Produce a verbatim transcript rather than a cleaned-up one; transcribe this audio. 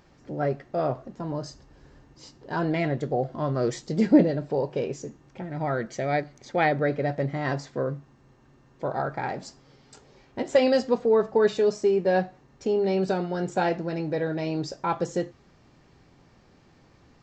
like, oh, it's almost unmanageable almost to do it in a full case. It's kind of hard. So I, that's why I break it up in halves for, for archives. And same as before, of course, you'll see the team names on one side, the winning bidder names opposite.